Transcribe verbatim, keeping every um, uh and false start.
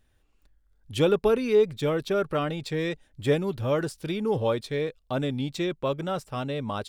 જલપરી એક જળચર પ્રાણી છે જેનું ધડ સ્ત્રીનું હોય છે અને નીચે પગના સ્થાને માછલીનું મોઢું હોય છે.